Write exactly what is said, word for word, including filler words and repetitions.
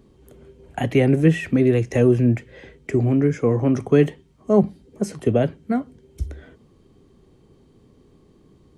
At the end of it, maybe like one thousand two hundred or one hundred quid. Oh, that's not too bad, no.